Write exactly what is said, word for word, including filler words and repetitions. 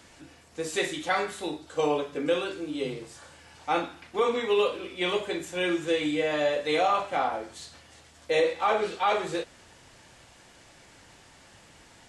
the City Council call it the militant years. And when we were look, you're looking through the uh, the archives, uh, I was I was at